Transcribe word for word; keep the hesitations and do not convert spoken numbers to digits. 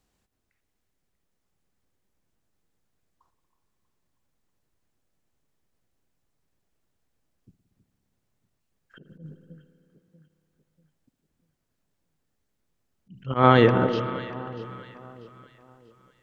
हाँ यार।